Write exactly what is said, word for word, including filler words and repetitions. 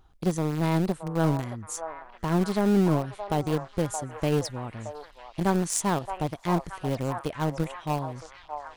It is a land of romance, bounded on the north by the abyss of Bayswater, and on the south by the amphitheatre of the Albert Hall.